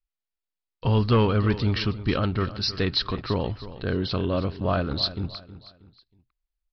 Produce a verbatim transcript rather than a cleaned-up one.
Although everything should be under the state's control, there is a lot of violence in